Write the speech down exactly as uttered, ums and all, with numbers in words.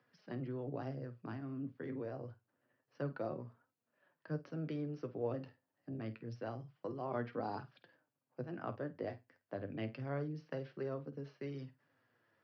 send you away of my own free will. So go, cut some beams of wood, and make yourself a large raft with an upper deck that'd may carry you safely over the sea.